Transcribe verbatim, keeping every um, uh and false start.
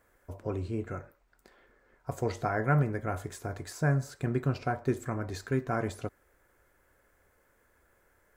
of polyhedron. A force diagram in the graphic static sense can be constructed from a discrete Aristotle